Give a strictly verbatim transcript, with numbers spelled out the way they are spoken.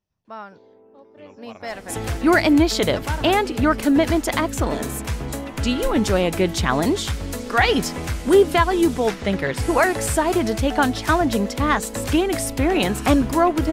your initiative, and your commitment to excellence. Do you enjoy a good challenge? Great! We value bold thinkers who are excited to take on challenging tasks, gain experience, and grow within